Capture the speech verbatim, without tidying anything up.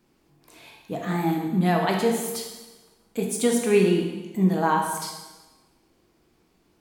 Yeah, um, no, I just, it's just really in the last